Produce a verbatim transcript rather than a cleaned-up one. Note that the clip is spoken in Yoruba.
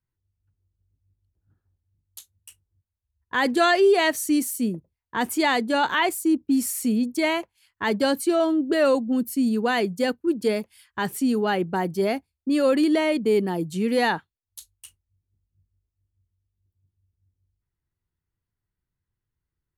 Àjọ E F C C àti àjọ I C P C jẹ́ àjọ tí ó ń gbé ogun ti ìwà ìjẹkújẹ àti ìwà ìbàjẹ́ ní orílẹ̀-èdè Nàìjíríà.